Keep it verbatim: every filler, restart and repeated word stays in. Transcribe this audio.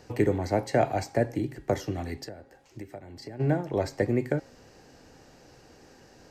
quiromassatge estètic personalitzat, diferenciant-ne les tècniques